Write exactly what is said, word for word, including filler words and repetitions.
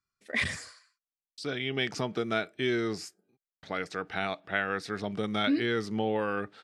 So you make something that is plaster pa- Paris or something that mm-hmm. is more